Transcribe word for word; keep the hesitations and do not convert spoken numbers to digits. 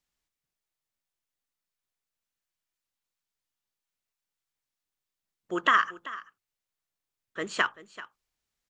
不大，不大，很小，很小。